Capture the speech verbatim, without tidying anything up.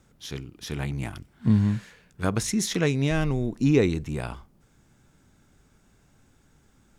של, של העניין. Mm-hmm. והבסיס של העניין הוא אי הידיעה.